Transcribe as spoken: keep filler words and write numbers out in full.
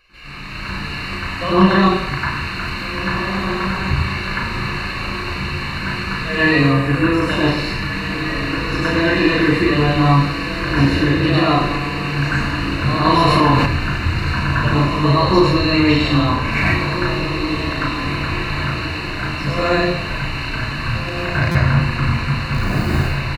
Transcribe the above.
Anyway, the little test. It's like I can get your feet right now. That's good. Good job. Almost home. The, the buckle's within reach now. Alright.